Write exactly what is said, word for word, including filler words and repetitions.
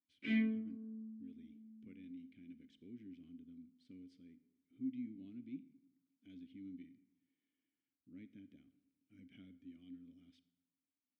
haven't really put any kind of exposures onto them. So it's like, who do you want to be as a human being? Write that down. I've had the honor the last